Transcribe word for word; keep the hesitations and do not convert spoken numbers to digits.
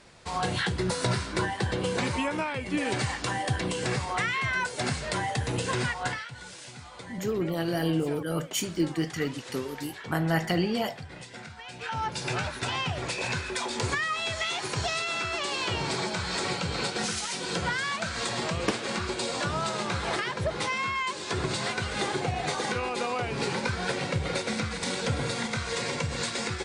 你别那一句。Julian allora uccide i due traditori, ma Natalia